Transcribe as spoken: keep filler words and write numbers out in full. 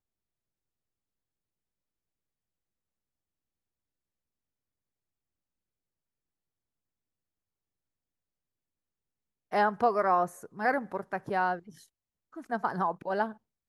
È un po' grosso, magari un portachiavi, una manopola.